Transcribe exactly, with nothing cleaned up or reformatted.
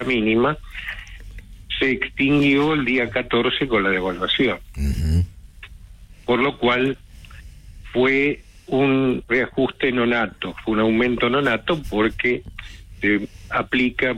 mínima, se extinguió el día catorce con la devaluación. Uh-huh. Por lo cual fue un reajuste nonato, fue un aumento nonato porque se aplica